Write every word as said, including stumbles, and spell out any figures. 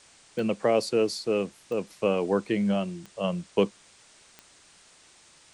in the process of, of uh, working on, on book